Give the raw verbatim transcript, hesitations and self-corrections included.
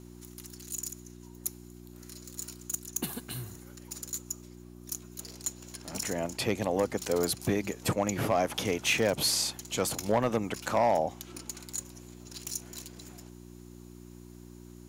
Adrian taking a look at those big twenty-five K chips. Just one of them to call.